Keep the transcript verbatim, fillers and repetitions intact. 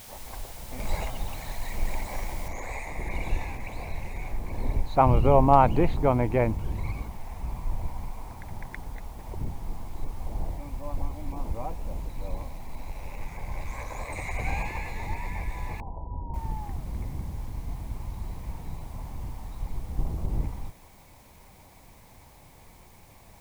Sounds as though my dish gone again.